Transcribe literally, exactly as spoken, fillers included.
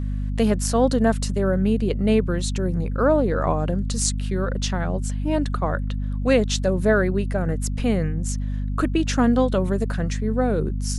They had sold enough to their immediate neighbors during the earlier autumn to secure a child's handcart, which, though very weak on its pins, could be trundled over the country roads.